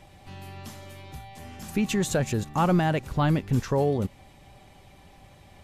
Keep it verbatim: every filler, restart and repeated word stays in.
Features such as automatic climate control and